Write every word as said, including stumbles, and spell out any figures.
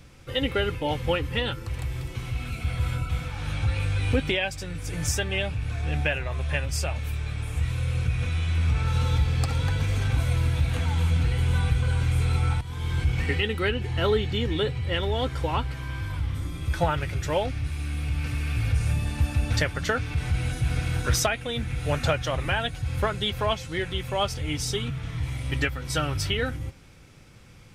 Integrated ballpoint pen with the Aston's insignia embedded on the pen itself. Your integrated L E D lit analog clock, climate control, temperature, recycling, one-touch automatic, front defrost, rear defrost, A C, your different zones here.